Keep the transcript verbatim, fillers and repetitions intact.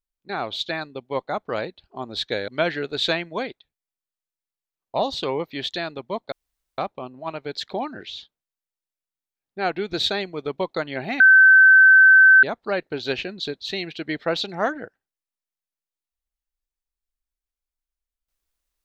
Now stand the book upright on the scale. Measure the same weight. Also, if you stand the book up on one of its corners. Now do the same with the book on your hand. In the upright positions, it seems to be pressing harder.